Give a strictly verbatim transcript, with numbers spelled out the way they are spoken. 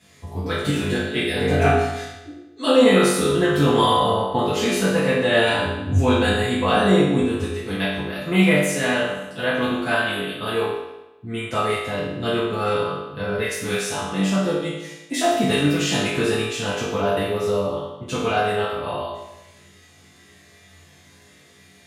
Akkor vagy ki tudja, igen. Tehát, a lényeg az, nem tudom a, a pontos részleteket, de volt benne hiba elég, úgy döntötték, hogy megpróbálják még egyszer reprodukálni, hogy nagyobb mintavétel, nagyobb uh, résztvevőszámon és a többi. És hát kiderült, hogy semmi köze nincsen a csokoládéhoz, a csokoládénak a